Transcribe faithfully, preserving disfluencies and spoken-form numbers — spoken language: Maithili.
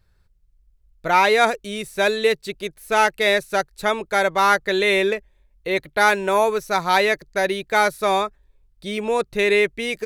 प्रायः ई शल्य चिकित्साकेँ सक्षम करबाक लेल एक टा नव सहायक तरीकासँ कीमोथेरेपीक